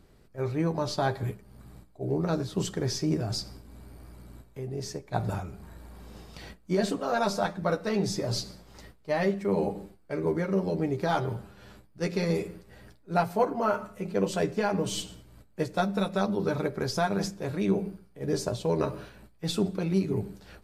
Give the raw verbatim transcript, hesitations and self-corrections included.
el río Masacre con una de sus crecidas en ese canal. Y es una de las advertencias que ha hecho el gobierno dominicano de que la forma en que los haitianos están tratando de represar este río en esa zona es un peligro,